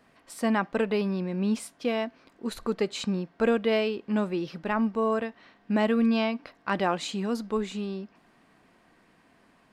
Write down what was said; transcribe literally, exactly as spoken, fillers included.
se na prodejním místě uskuteční prodej nových brambor, meruněk a dalšího zboží.